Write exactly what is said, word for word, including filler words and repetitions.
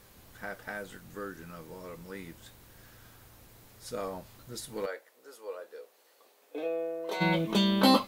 haphazard version of Autumn Leaves. So this is what I this is what I do.